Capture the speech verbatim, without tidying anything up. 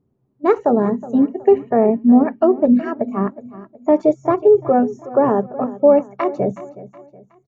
Nephila seem to prefer more open habitat, such as second-growth scrub or forest edges.